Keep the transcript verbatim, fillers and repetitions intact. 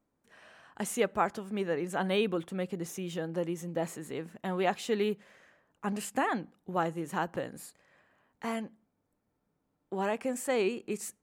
I see a part of me that is unable to make a decision, that is indecisive, and we actually understand why this happens. And what I can say is